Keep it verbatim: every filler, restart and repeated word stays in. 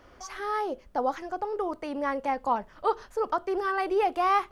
ใช่แต่ว่าฉันก็ต้องดูทีมงานแกก่อนเออสรุปเอาทีมงานอะไรดีอะแก